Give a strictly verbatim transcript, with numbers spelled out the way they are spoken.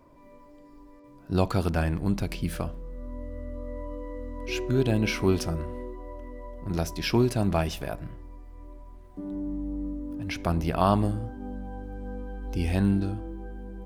Lockere deinen Unterkiefer. Spür deine Schultern und lass die Schultern weich werden. Entspann die Arme, die Hände